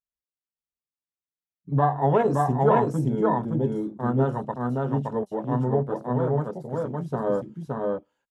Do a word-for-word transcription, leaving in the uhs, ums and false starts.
Bah, en vrai, Bah, c'est en dur un vrai, peu c'est dur de un de peu mettre de un âge en mettre un âge particulier, en tu vois? Ou un particulier, tu moment vois? pour Parce qu'en un vrai, moment moi, je parce pense qu'en que vrai, c'est moi, je plus pense que un c'est plus un